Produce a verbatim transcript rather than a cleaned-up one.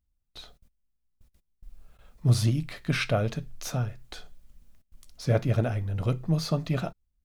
Musik gestaltet Zeit. Sie hat ihren eigenen Rhythmus und ihre